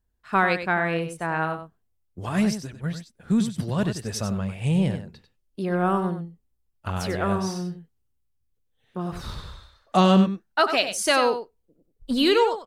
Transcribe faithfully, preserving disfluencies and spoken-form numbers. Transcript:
Harikari style. Why is that? Where's whose blood is this on my hand? Your own. Ah, it's your yes. own. Oh. Um. Okay, so you don't